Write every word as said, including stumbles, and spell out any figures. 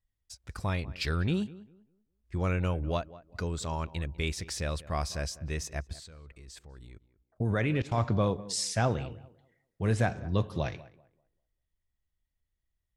the client journey. If you want to know what goes on in a basic sales process, this episode is for you. We're ready to talk about selling. What does that look like?